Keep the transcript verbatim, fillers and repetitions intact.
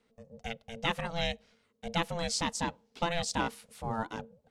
it, it definitely it definitely sets up plenty of stuff for a